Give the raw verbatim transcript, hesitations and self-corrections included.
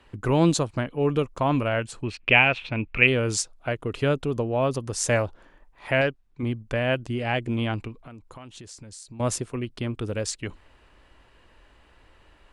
The groans of my older comrades, whose gasps and prayers I could hear through the walls of the cell, helped me bear the agony until unconsciousness mercifully came to the rescue.